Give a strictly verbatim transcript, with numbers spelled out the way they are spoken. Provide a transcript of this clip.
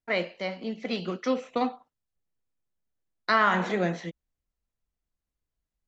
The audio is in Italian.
Rette, in frigo, giusto? Ah, in frigo, in frigo.